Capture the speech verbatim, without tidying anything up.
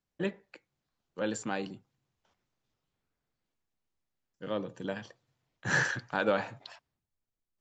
لك ولا اسماعيلي؟ غلط، الاهلي. واحد واحد.